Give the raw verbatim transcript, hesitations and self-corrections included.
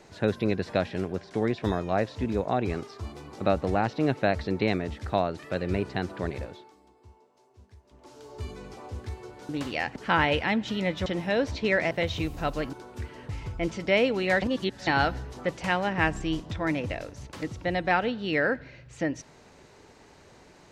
is hosting a discussion with stories from our live studio audience about the lasting effects and damage caused by the May tenth tornadoes. Media. Hi, I'm Gina Jordan, host here at F S U Public, and today we are speaking of the Tallahassee tornadoes. It's been about a year since